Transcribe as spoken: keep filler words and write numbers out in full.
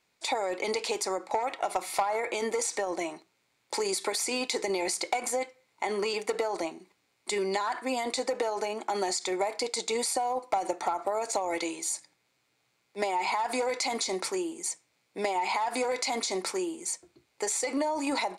heard indicates a report of a fire in this building. Please proceed to the nearest exit and leave the building. Do not re-enter the building unless directed to do so by the proper authorities. May I have your attention, please? May I have your attention, please? The signal you have